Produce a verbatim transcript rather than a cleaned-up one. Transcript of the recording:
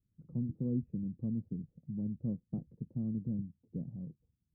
consolation and promises, and went off back to town again to get help.